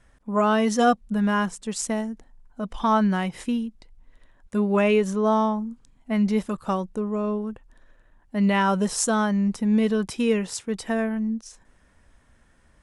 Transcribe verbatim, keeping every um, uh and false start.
Rise up, the Master said, upon thy feet. The way is long, and difficult the road, and now the sun to middle Tierce returns.